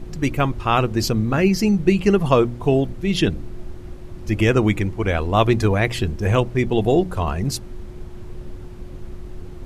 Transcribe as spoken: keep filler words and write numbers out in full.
to become part of this amazing beacon of hope called Vision. Together we can put our love into action to help people of all kinds